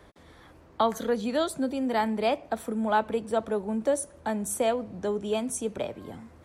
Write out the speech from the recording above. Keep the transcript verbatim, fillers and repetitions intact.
Els regidors no tindran dret a formular precs o preguntes en seu d'audiència prèvia.